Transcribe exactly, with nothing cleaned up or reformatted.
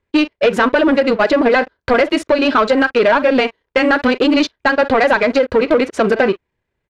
की एग्जाम्पल म्हणजे दिवपाचे म्हणल्यार थोडेच दीस पयलीं हांव जेन्ना केरळा गेल्लें तेन्ना थंय इंग्लीश तांकां थोड्या जाग्यांचेर थोडी थोडी समजताली.